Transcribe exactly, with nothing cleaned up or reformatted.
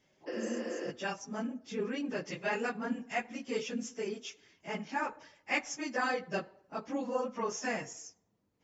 adjustment during the development application stage and help expedite the approval process.